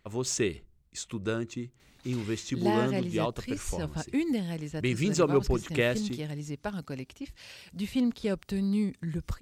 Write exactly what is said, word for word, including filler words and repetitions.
Você, estudante em um vestibulando de alta performance. Bem-vindos ao meu podcast. Qui est réalisé par un collectif du film qui a obtenu le prix.